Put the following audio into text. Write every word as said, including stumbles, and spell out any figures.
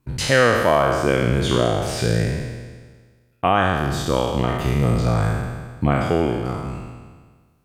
terrifies them in his wrath, saying, I have installed my king on Zion, my holy mountain.